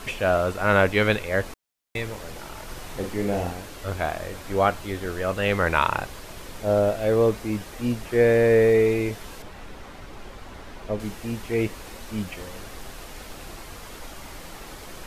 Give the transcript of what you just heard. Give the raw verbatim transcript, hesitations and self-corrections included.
shows. I don't know, do you have an air name or not? I do not. Okay. Do you want to use your real name or not? Uh, I will be D J... I'll be D J C J.